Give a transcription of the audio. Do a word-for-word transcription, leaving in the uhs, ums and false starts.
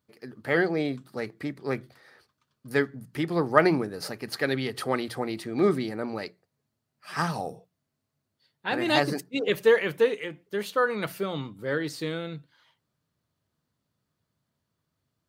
apparently, like people like the people are running with this, like it's going to be a twenty twenty-two movie, and I'm like, how? I and mean, I can see if they're if they if they're starting to film very soon.